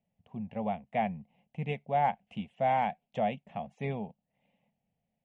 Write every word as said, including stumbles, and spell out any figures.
ทุนระหว่างกันที่เรียกว่า ที เอฟ เอ Joint Council